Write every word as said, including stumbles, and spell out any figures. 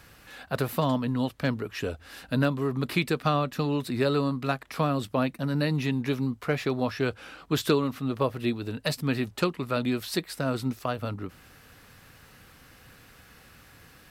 At a farm in North Pembrokeshire, a number of Makita power tools, a yellow and black trials bike and an engine-driven pressure washer were stolen from the property with an estimated total value of six thousand five hundred pounds.